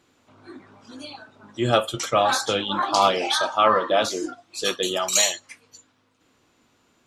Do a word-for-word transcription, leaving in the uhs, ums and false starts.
"You have to cross the entire Sahara Desert," said the young man.